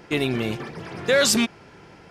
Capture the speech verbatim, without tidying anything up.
kidding me? There's